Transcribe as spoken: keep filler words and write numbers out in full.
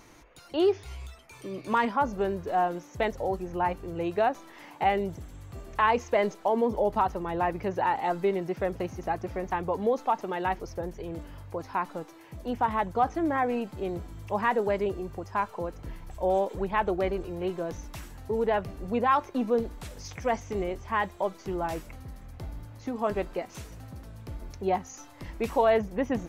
If my husband um, spent all his life in Lagos, and I spent almost all part of my life, because I, I've been in different places at different times, but most part of my life was spent in Port Harcourt. If I had gotten married in, or had a wedding in Port Harcourt, or we had a wedding in Lagos, we would have, without even stressing it, had up to like two hundred guests. Yes, because this is